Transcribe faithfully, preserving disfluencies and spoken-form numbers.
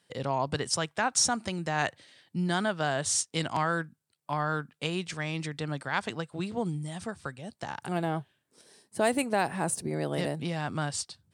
it all. But it's like, that's something that none of us in our our age range or demographic, like we will never forget that. I know. So I think that has to be related. It, yeah, it must.